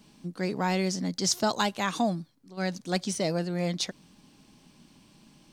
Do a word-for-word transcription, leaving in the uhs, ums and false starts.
great writers, and it just felt like at home, Lord, like you said, whether we're in church.